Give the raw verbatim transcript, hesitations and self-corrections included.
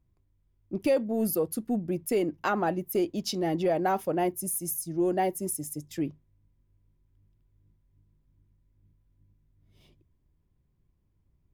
nke bụ ụzọ tupu Britain amalite ịchị Nigeria n'afọ nineteen sixty ruo nineteen sixty-three.